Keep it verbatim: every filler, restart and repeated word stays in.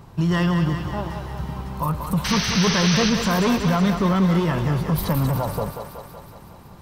ले जाएगा मुझे। और वो टाइम था कि सारे ड्रामे प्रोग्राम मेरे याद है उस चैनल के साथ साथ।